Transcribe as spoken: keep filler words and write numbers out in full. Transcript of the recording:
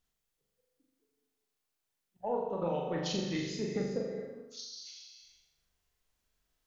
Molto dopo il C D, sì.